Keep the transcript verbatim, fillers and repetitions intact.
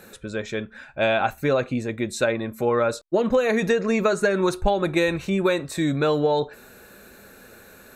position. Uh, I feel like he's a good signing for us. One player who did leave us then was Paul McGinn. He went to Millwall.